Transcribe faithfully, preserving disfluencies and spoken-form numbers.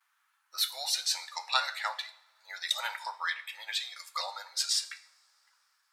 The school sits in Copiah County, near the unincorporated community of Gallman, Mississippi.